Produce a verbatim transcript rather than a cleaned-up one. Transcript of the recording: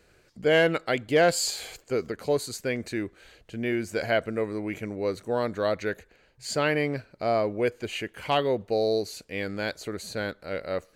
Then I guess the, the closest thing to, to news that happened over the weekend was Goran Dragic signing uh, with the Chicago Bulls, and that sort of sent a, a